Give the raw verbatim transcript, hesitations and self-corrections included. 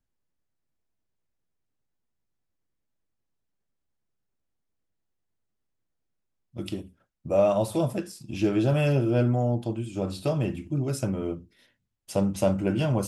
Ok. Bah, en soi, en fait, j'avais jamais réellement entendu ce genre d'histoire, mais du coup, ouais, ça me, ça me, ça me plaît bien. Moi,